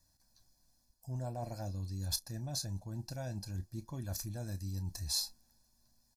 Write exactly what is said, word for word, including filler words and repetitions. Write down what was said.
Un alargado diastema se encuentra entre el pico y la fila de dientes.